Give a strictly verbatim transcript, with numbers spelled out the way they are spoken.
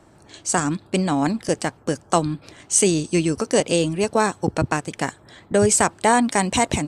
สามเป็นหนอนเกิดจากเปลือกตมสี่อยู่ๆก็เกิดเองเรียกว่าอุปปาติกะโดยศัพท์ด้านการแพทย์แผน